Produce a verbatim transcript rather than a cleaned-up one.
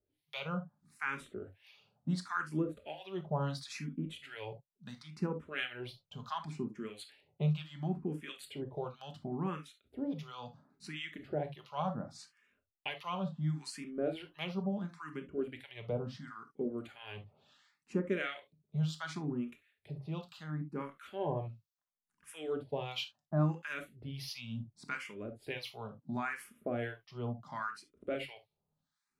better, faster. These cards list all the requirements to shoot each drill. They detail parameters to accomplish those drills and give you multiple fields to record multiple runs through a drill so you can track your progress. I promise you will see measure, measurable improvement towards becoming a better shooter over time. Check it out. Here's a special link, concealedcarry.com forward slash L F D C special. That stands for Live Fire Drill Cards Special.